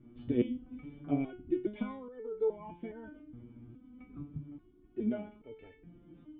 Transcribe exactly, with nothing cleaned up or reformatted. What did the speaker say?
state. Uh, did the power ever go off here? Did not. Okay.